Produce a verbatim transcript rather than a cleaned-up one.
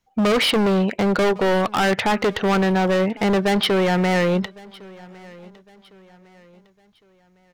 Moushumi and Gogol are attracted to one another and eventually are married.